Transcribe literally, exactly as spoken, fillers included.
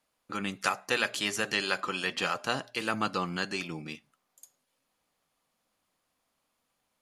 Rimangono intatte la chiesa della Collegiata e la Madonna dei Lumi.